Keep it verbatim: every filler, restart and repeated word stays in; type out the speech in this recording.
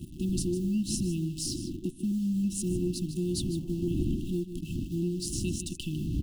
There was a long silence. The forlorn silence of those who were bereaved, hoped, and almost ceased to care.